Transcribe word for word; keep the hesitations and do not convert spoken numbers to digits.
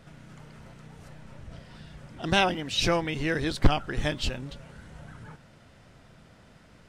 I'm having him show me here his comprehension.